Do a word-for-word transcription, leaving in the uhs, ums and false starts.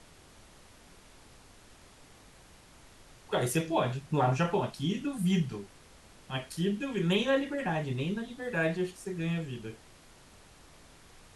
Aí você pode, lá no Japão. Aqui duvido. Aqui duvido. Nem na liberdade, nem na liberdade acho que você ganha vida.